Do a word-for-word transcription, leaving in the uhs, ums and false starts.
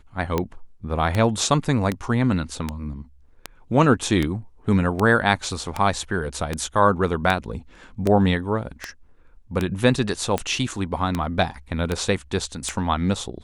I hope, that I held something like preeminence among them. One or two, whom in a rare access of high spirits I had scarred rather badly, bore me a grudge, but it vented itself chiefly behind my back and at a safe distance from my missiles